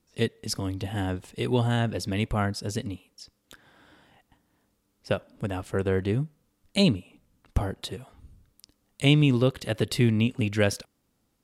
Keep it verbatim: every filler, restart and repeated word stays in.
it is going to have, it will have as many parts as it needs. So, without further ado, Amy, part two. Amy looked at the two neatly dressed